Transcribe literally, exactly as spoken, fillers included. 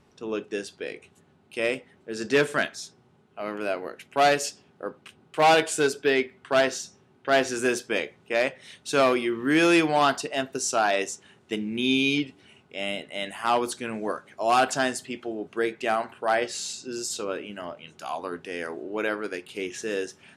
to look this big. Okay, there's a difference. However that works. Price or product's this big. Price price is this big. Okay, so you really want to emphasize the need and and how it's going to work. A lot of times people will break down prices so you know in dollar a day or whatever the case is.